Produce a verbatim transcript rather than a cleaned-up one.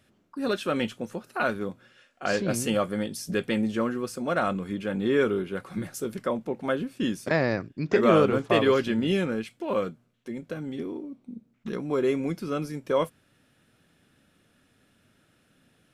relativamente confortável. A- Assim, Sim. obviamente, isso depende de onde você morar. No Rio de Janeiro já começa a ficar um pouco mais difícil. É, Agora, interior no eu falo interior de assim. Minas, pô, trinta mil. Eu morei muitos anos em Teófilo.